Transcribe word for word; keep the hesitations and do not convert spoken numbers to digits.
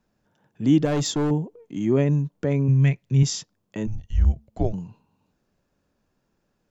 Lee Dai Soh Yuen Peng McNeice and Eu Kong